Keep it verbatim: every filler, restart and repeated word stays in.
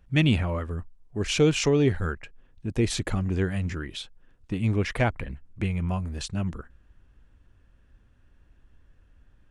Many, however, were so sorely hurt that they succumbed to their injuries, the English captain being among this number.